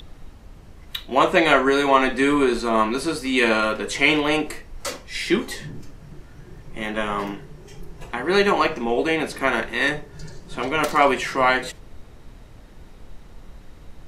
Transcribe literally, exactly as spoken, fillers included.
One thing I really want to do is um, this is the uh, the chain link chute, and um, I really don't like the molding. It's kind of eh, so I'm gonna probably try to